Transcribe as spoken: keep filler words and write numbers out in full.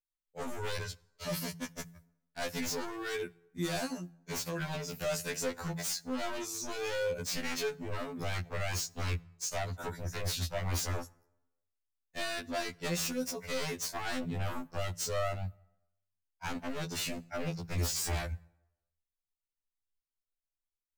Overrated. I think it's overrated. Yeah? It's probably one of the first things I cooked when I was uh, a teenager, you know, like when I like started cooking things just by myself. And like, yeah, sure, it's okay, it's fine, you know, but um, I'm, I'm not the I'm not the biggest fan.